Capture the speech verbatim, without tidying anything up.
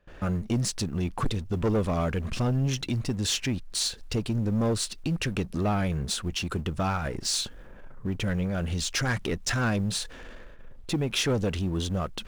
and instantly quitted the boulevard and plunged into the streets, taking the most intricate lines which he could devise, returning on his track at times to make sure that he was not